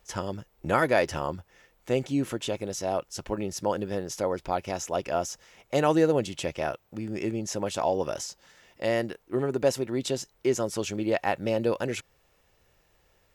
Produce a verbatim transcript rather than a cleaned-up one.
Tom, Nargai Tom. Thank you for checking us out, supporting small independent Star Wars podcasts like us, and all the other ones you check out. We, it means so much to all of us. And remember, the best way to reach us is on social media at Mando underscore.